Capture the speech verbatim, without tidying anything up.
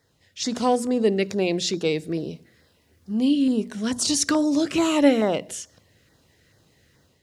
She calls me the nickname she gave me. Neek, let's just go look at it.